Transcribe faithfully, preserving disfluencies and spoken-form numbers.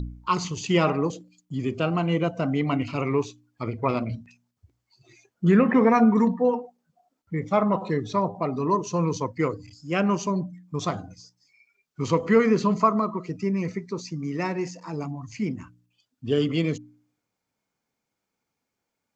asociarlos y de tal manera también manejarlos adecuadamente. Y el otro gran grupo de fármacos que usamos para el dolor son los opioides, ya no son los AINES. Los opioides son fármacos que tienen efectos similares a la morfina, de ahí viene